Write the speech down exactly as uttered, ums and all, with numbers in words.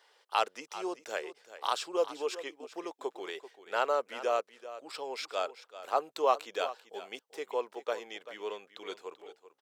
আর দ্বিতীয় অধ্যায়ে আশুরা দিবসকে উপলক্ষ করে নানা বিদাত, কুসংস্কার, ভ্রান্ত আকীদা ও মিথ্যে কল্পকাহিনীর বিবরণ তুলে ধরব।